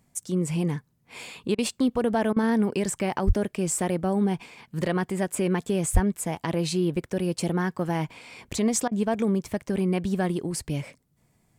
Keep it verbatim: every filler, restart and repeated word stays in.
Stín zhyna. Jevištní podoba románu irské autorky Sary Baume v dramatizaci Matěje Samce a režii Viktorie Čermákové přinesla divadlu Meat Factory nebývalý úspěch.